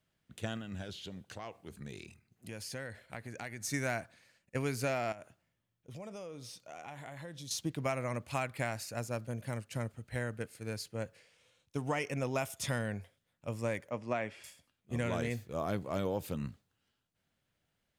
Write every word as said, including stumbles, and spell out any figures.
Cannon has some clout with me. Yes, sir. I could I could see that. It was uh, it was one of those. I, I heard you speak about it on a podcast as I've been kind of trying to prepare a bit for this, but the right and the left turn of like of life. You of know life. what I mean? I I often